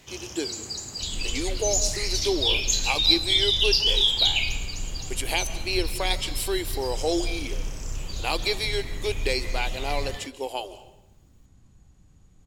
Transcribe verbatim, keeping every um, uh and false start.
you to do, and you walk through the door, I'll give you your good days back. But you have to be infraction free for a whole year. And I'll give you your good days back and I'll let you go home.